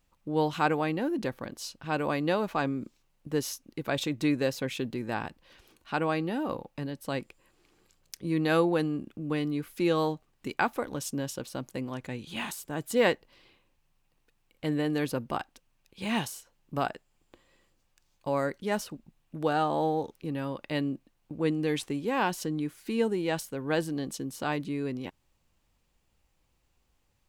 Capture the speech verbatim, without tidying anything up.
well, how do I know the difference? How do I know if I'm this, if I should do this or should do that? How do I know? And it's like, you know, when, when you feel the effortlessness of something, like a, yes, that's it. And then there's a but. Yes, but. Or yes, well, you know, and when there's the yes and you feel the yes, the resonance inside you, and yeah,